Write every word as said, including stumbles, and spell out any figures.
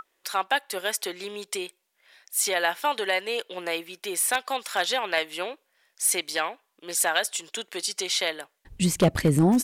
notre impact reste limité. Si à la fin de l'année, on a évité cinquante trajets en avion, c'est bien, mais ça reste une toute petite échelle. Jusqu'à présent,